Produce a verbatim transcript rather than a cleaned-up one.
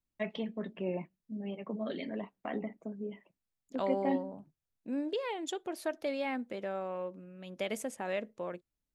Aquí es porque me viene como doliendo la espalda estos días. ¿Tú qué tal? O mm, bien, yo por suerte bien, pero me interesa saber por